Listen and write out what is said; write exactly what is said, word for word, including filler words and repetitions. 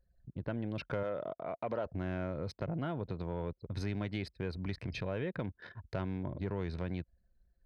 И там немножко обратная сторона вот этого вот взаимодействия с близким человеком. Там герой звонит